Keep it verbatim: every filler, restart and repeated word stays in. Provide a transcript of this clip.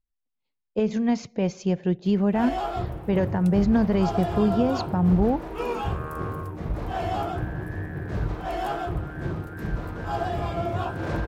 És una espècie frugívora, però també es nodreix de fulles, bambú.